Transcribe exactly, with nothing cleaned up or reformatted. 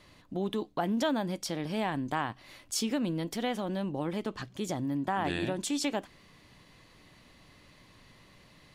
모두 완전한 해체를 해야 한다. 지금 있는 틀에서는 뭘 해도 바뀌지 않는다. 네. 이런 취지가